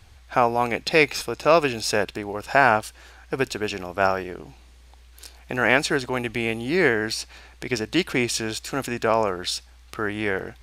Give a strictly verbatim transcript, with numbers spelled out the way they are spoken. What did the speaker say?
how long it takes for the television set to be worth half of its original value. And our answer is going to be in years because it decreases two hundred fifty dollars per year.